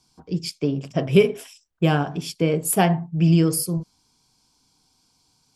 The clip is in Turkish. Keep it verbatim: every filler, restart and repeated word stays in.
Hiç değil tabii. Ya işte sen biliyorsun